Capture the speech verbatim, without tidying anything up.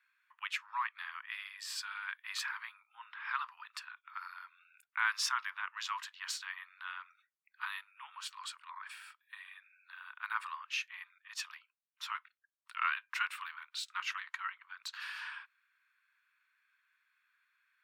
which right now is uh, is having one hell of a winter, um, and sadly that resulted yesterday in um, an enormous loss of life in uh, an avalanche in Italy. So, uh, dreadful events, naturally occurring events.